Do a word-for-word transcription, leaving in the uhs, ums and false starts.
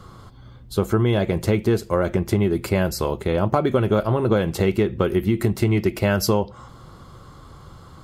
So for me, I can take this or I continue to cancel. Okay, I'm probably going to go, I'm going to go ahead and take it, but if you continue to cancel,